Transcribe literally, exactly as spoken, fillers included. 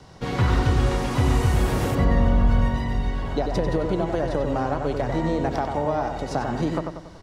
อยากเชิญชวนพี่น้องประชาชนมารับบริการที่นี่นะครับเพราะว่าสถานที่